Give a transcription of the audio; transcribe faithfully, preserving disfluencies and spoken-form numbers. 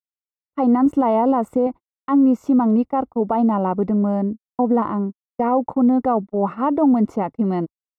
Finance लायालासे आंनि सिमांनि कारखौ बायना लाबोदोंमोन, अब्ला आं गावखौनो गाव बहा दं मोनथियाखैमोन।